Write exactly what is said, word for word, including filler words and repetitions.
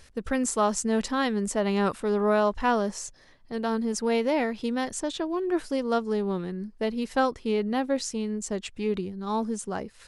The prince lost no time in setting out for the royal palace, and on his way there he met such a wonderfully lovely woman that he felt he had never seen such beauty in all his life.